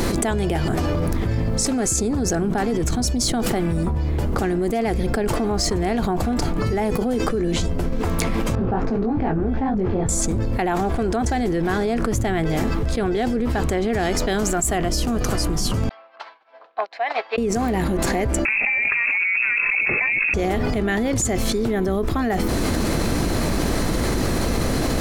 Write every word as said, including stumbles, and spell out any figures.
du Tarn-et-Garonne. Ce mois-ci, nous allons parler de transmission en famille, quand le modèle agricole conventionnel rencontre l'agroécologie. Nous partons donc à Montclar-de-Quercy, à la rencontre d'Antoine et de Marielle Costamagna, qui ont bien voulu partager leur expérience d'installation et transmission. Antoine est paysan à la retraite. Pierre et Marielle, sa fille, vient de reprendre la